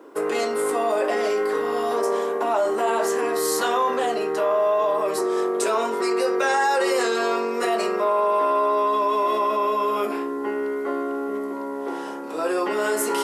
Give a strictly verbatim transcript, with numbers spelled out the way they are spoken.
Been for a cause, our lives have so many doors. Don't think about him anymore. But it was a